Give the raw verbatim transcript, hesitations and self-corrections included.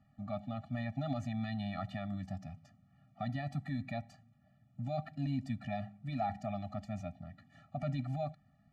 gatnak, melyet nem az én mennyei atyám ültetett. Hagyjátok őket, vak létükre világtalanokat vezetnek. Ha pedig vak